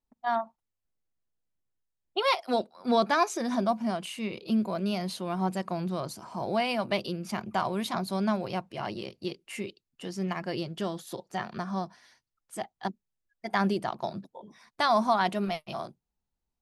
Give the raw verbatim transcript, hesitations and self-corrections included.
那因为我我当时很多朋友去英国念书，然后在工作的时候，我也有被影响到。我就想说，那我要不要也也去，就是拿个研究所这样，然后在呃在当地找工作。但我后来就没有，